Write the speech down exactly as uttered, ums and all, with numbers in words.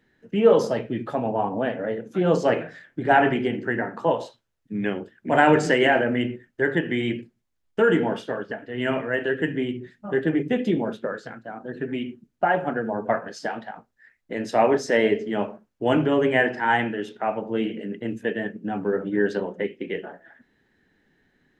feels like we've come a long way, right? It feels like we gotta be getting pretty darn close. No. But I would say, yeah, I mean, there could be thirty more stores downtown, you know, right? There could be, there could be fifty more stores downtown. There could be five hundred more apartments downtown. And so I would say, it's, you know, one building at a time, there's probably an infinite number of years it'll take to get